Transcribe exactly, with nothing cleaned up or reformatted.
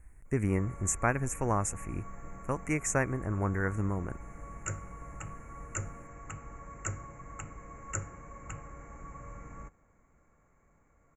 Vivian, in spite of his philosophy, felt the excitement and wonder of the moment.